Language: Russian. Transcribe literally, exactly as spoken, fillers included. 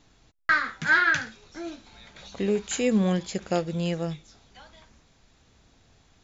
включи мультик огниво